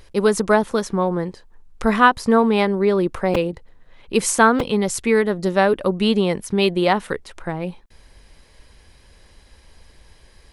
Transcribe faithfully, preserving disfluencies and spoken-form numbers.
It was a breathless moment. Perhaps no man really prayed, if some in a spirit of devout obedience made the effort to pray.